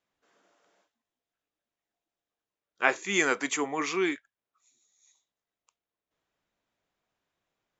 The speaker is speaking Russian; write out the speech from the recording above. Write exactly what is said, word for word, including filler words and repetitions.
афина ты че мужик